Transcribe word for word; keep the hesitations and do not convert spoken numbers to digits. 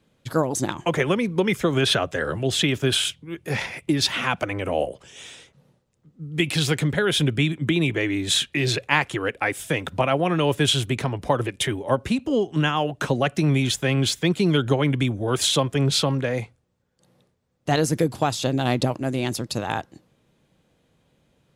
girls now. Okay, let me let me throw this out there, and we'll see if this is happening at all. Because the comparison to Be- Beanie Babies is accurate, I think, but I want to know if this has become a part of it too. Are people now collecting these things thinking they're going to be worth something someday? That is a good question, and I don't know the answer to that.